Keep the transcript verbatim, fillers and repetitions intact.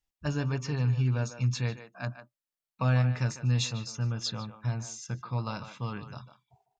As a veteran he was interred at Barrancas National Cemetery in Pensacola, Florida.